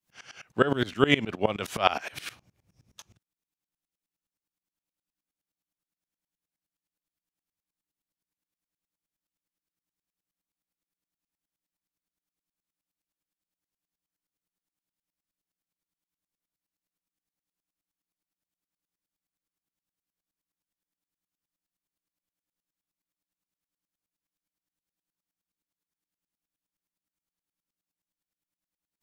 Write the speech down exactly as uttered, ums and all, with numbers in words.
River's Dream at one to five.